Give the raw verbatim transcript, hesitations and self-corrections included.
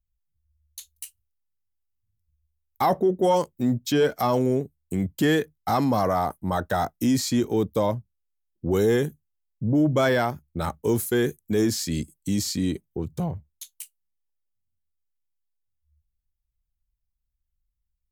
Akwụkwọ ncheanwụ nke a maara maka isi ụtọ wee gbụba ya na ofe na-esi isi ụtọ.